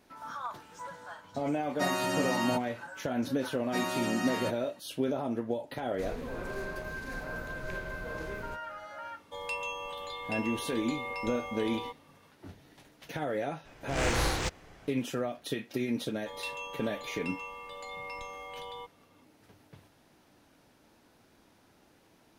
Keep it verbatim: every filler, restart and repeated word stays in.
I'm now going to put on my transmitter on eighteen megahertz with a one hundred watt carrier. And you'll see that the carrier has interrupted the internet connection.